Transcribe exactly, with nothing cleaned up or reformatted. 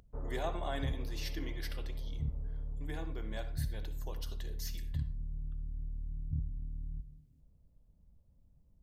Wir haben eine in sich stimmige Strategie und wir haben bemerkenswerte Fortschritte erzielt.